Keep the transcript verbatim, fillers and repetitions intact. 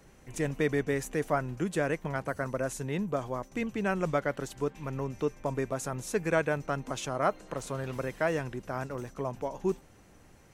Irjen P B B Stefan Dujarric mengatakan pada Senin bahwa pimpinan lembaga tersebut menuntut pembebasan segera dan tanpa syarat personil mereka yang ditahan oleh kelompok Hut